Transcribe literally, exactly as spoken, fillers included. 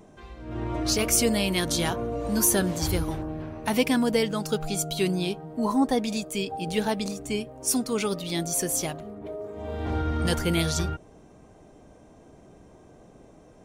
Chez Acciona Energia, nous sommes différents. Avec un modèle d'entreprise pionnier où rentabilité et durabilité sont aujourd'hui indissociables. Notre énergie,